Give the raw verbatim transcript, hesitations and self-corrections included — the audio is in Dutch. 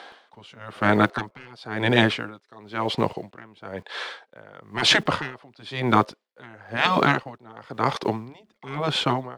server. En dat kan PaaS zijn in Azure, dat kan zelfs nog on-prem zijn. Uh, maar super gaaf om te zien dat er heel erg wordt nagedacht om niet alles zomaar